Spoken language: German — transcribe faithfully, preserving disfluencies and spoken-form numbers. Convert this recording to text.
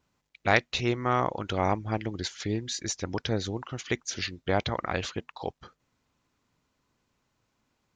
Leitthema und Rahmenhandlung des Films ist der Mutter-Sohn-Konflikt zwischen Bertha und Alfred Krupp.